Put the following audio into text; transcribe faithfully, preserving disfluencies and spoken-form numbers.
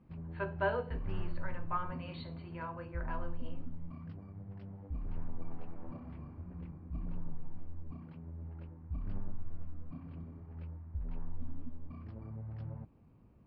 for both of these are an abomination to Yahweh your Elohim.